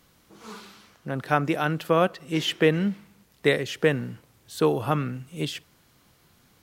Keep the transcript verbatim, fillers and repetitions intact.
Und dann kam die Antwort, ich bin, der ich bin. Soham, ich